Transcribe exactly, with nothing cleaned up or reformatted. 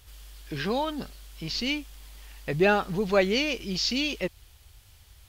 jaune ici, eh bien vous voyez ici